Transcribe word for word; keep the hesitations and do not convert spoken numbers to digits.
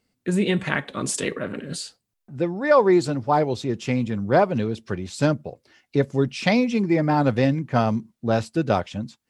is the impact on state revenues? The real reason why we'll see a change in revenue is pretty simple. If we're changing the amount of income less deductions,